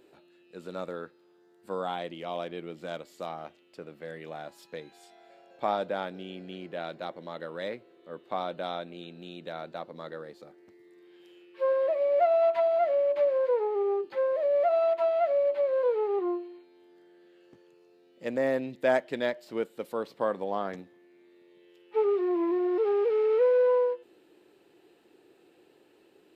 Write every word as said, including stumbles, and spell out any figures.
is another variety. All I did was add a sa to the very last space. Pa, da, ni, ni, da, da, pa, ma, ga, re, or pa, da, ni, ni, da, da, pa, ma, ga, re, sa. And then that connects with the first part of the line.